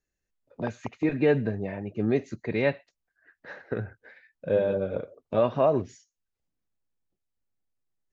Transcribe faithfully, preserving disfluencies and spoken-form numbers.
بس كتير جدًا، يعني كمية سكريات آآ، آه خالص.